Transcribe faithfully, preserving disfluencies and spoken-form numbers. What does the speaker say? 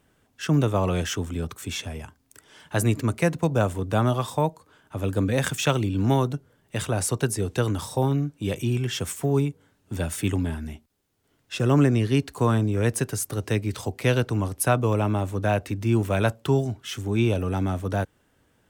שום דבר לא ישוב להיות כפי שהיה. אז נתמקד פה בעבודה מרחוק, אבל גם באיך אפשר ללמוד איך לעשות את זה יותר נכון, יעיל, שפוי ואפילו מענה. שלום לנירית כהן, יועצת אסטרטגית, חוקרת ומרצה בעולם העבודה העתידי ובעלת טור שבועי על עולם העבודה.